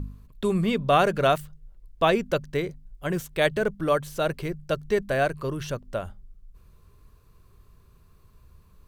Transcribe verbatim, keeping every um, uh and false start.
तुम्ही bar graph, पाई तक्ते आणि scatter plot सारखे तक्ते तयार करू शकता.